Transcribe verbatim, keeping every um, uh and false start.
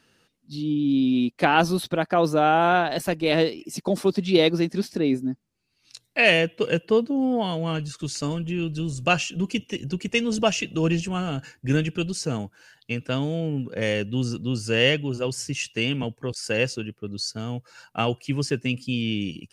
de casos para causar essa guerra, esse confronto de egos entre os três, né? É, é toda uma, uma discussão de, de os baixo, do, que te, do que tem nos bastidores de uma grande produção. Então, é, dos, dos egos ao sistema, ao processo de produção, ao que você tem que,